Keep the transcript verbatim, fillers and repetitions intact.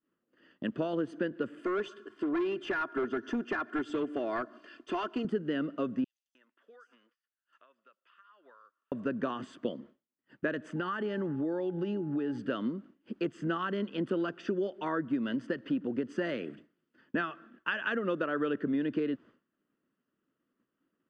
And Paul has spent the first three chapters, or two chapters so far, talking to them of the importance of the power of the gospel. That it's not in worldly wisdom, it's not in intellectual arguments that people get saved. Now, I, I don't know that I really communicated